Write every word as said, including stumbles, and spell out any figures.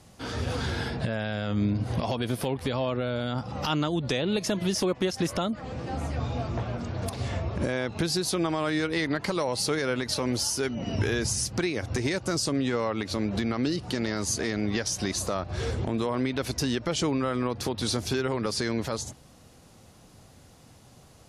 Um, vad har vi för folk? Vi har uh, Anna Odell exempelvis, såg jag på gästlistan. Eh, precis som när man gör egna kalas så är det liksom eh, spretigheten som gör liksom dynamiken i, ens, i en gästlista. Om du har en middag för tio personer eller tvåtusen fyrahundra så är ungefär